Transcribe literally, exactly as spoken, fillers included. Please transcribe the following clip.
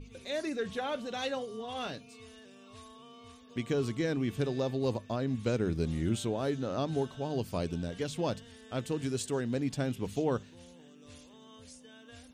Andy, they're jobs that I don't want. Because, again, we've hit a level of I'm better than you, so I, I'm more qualified than that. Guess what? I've told you this story many times before.